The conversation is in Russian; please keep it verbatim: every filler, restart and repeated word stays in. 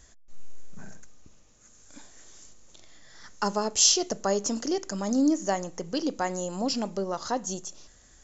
а вообще то по этим клеткам они не заняты были по ней можно было ходить